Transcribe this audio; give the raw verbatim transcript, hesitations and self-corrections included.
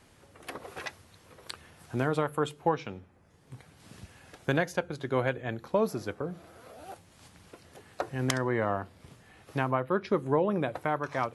And there's our first portion. The next step is to go ahead and close the zipper. And there we are. Now, by virtue of rolling that fabric out